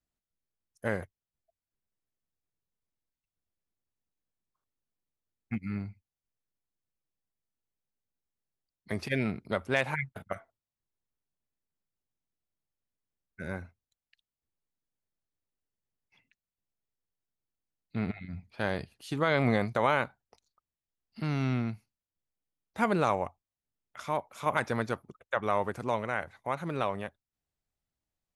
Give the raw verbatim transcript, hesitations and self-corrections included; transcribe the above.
เอออืมอืมอย่างเช่นแบบแร่ธาตุแบบเอออืมอืมใช่คิดว่ากันเหมือนกันแต่ว่าอืมถ้าเป็นเราอ่ะเขาเขาอาจจะมาจับจับเราไปทดลองก็ได้เพราะว่าถ้าเป็นเราเนี้ย